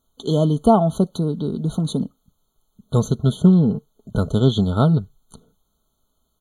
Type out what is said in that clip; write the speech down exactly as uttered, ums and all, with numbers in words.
et à l'État en fait de, de fonctionner. Dans cette notion d'intérêt général,